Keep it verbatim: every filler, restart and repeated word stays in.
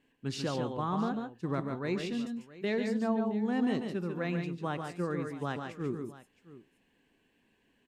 Michelle Obama to reparations, there's no limit to the range of black stories, black truths.